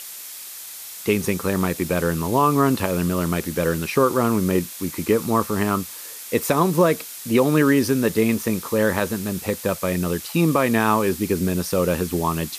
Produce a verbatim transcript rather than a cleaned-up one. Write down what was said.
Dane Saint Clair might be better in the long run. Tyler Miller might be better in the short run. We made we could get more for him. It sounds like the only reason that Dane Saint Clair hasn't been picked up by another team by now is because Minnesota has wanted